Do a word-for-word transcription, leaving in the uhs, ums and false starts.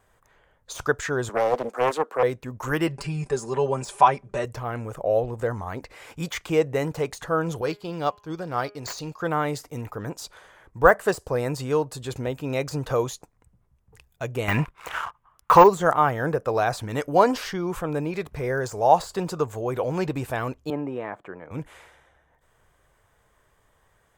Scripture is read and prayers are prayed through gritted teeth as little ones fight bedtime with all of their might. Each kid then takes turns waking up through the night in synchronized increments. Breakfast plans yield to just making eggs and toast again. Clothes are ironed at the last minute. One shoe from the needed pair is lost into the void only to be found in the afternoon.